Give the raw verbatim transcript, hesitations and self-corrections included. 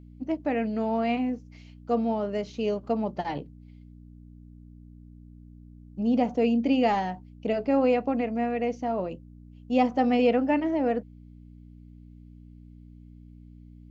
pero no es como The Shield como tal. Mira, estoy intrigada. Creo que voy a ponerme a ver esa hoy. Y hasta me dieron ganas de ver